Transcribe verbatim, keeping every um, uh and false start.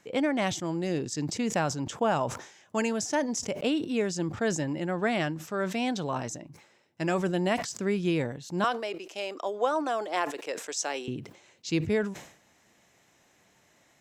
international news in two thousand twelve when he was sentenced to eight years in prison in Iran for evangelizing. And over the next three years, Naghmeh became a well-known advocate for Saeed. She appeared